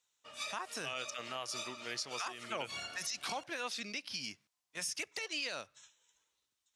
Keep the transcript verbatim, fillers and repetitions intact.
Warte. Alter, Nasenbluten, wenn ich sowas sehen würde. Der sieht komplett aus wie Niki. Was gibt denn hier?